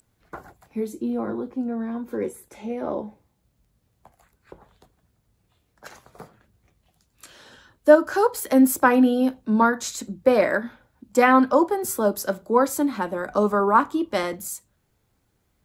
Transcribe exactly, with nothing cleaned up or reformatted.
Here's Eeyore looking around for his tail. Though Copes and Spiny marched bare down open slopes of gorse and heather, over rocky beds